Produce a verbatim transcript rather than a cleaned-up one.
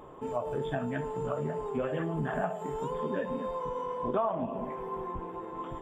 آخرش هم میگن خدایا یادمون نرفته، تو دادی خدا میدونه.